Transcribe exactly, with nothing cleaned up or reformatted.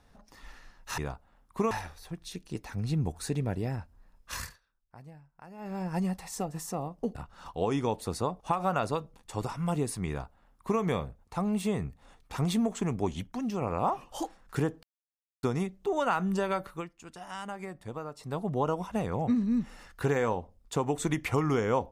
그럼 솔직히 당신 목소리 말이야. 아니야, 아니야, 아니야, 됐어, 됐어. 오. 어이가 없어서 화가 나서 저도 한마디 했습니다. 그러면 당신, 당신 목소리는 뭐 이쁜 줄 알아? 허? 그랬더니 또 남자가 그걸 쪼잔하게 되받아친다고 뭐라고 하네요. 음, 음. 그래요, 저 목소리 별로예요.